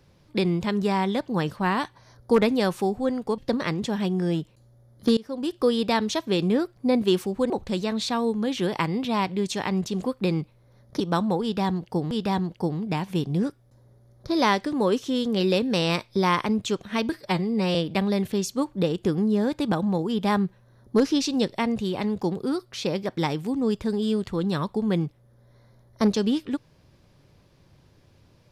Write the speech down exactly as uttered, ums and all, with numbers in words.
định tham gia lớp ngoại khóa, cô đã nhờ phụ huynh của tấm ảnh cho hai người. Vì không biết cô Idam sắp về nước nên vị phụ huynh một thời gian sau mới rửa ảnh ra đưa cho anh Chim Quốc Định. Thì bảo mẫu Idam cũng Idam cũng đã về nước. Thế là cứ mỗi khi ngày lễ mẹ là anh chụp hai bức ảnh này đăng lên Facebook để tưởng nhớ tới bảo mẫu Idam. Mỗi khi sinh nhật anh thì anh cũng ước sẽ gặp lại vú nuôi thân yêu thuở nhỏ của mình. Anh cho biết lúc